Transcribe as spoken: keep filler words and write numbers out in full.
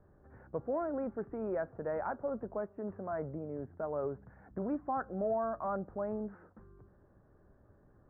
Before I leave for C E S today, I posed a question to my D-News fellows. Do we fart more on planes?